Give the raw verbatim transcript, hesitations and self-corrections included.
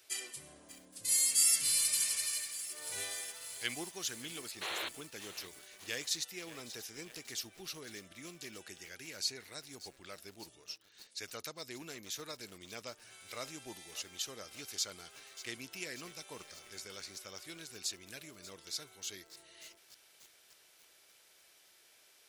En Burgos, en mil novecientos cincuenta y ocho, ya existía un antecedente que supuso el embrión de lo que llegaría a ser Radio Popular de Burgos. Se trataba de una emisora denominada Radio Burgos, emisora diocesana, que emitía en onda corta desde las instalaciones del Seminario Menor de San José